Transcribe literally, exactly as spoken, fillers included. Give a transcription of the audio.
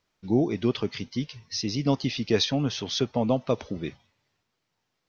Go et d'autres critiques, ces identifications ne sont cependant pas prouvées.